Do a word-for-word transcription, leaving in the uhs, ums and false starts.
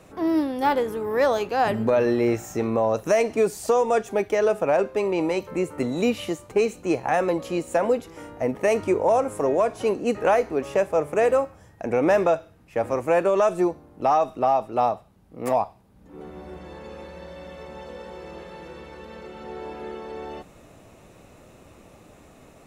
Mmm, that is really good. Bellissimo. Thank you so much, Michaela, for helping me make this delicious, tasty ham and cheese sandwich. And thank you all for watching Eat Right with Chef Alfredo. And remember, Chef Alfredo loves you. Love, love, love. Mwah.